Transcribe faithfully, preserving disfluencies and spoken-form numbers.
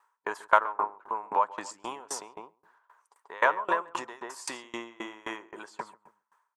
Eles ficaram por um botezinho, assim. Eu não lembro direito se eles